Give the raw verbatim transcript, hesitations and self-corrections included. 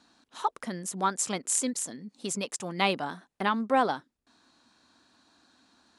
Hopkins once lent Simpson, his next-door neighbour, an umbrella.